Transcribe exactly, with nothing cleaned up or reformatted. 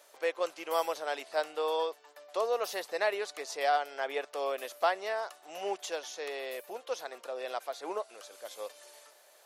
Continuamos analizando todos los escenarios que se han abierto en España. Muchos eh, puntos han entrado ya en la fase uno, no es el caso